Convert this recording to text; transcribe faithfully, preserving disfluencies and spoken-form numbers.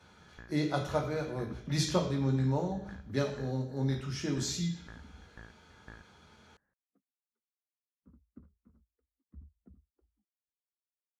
Et à travers euh, l'histoire des monuments, bien, on, on est touché aussi